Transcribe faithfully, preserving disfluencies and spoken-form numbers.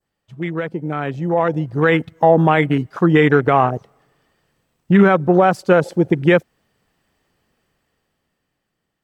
We recognize you are the great, almighty Creator God. You have blessed us with the gift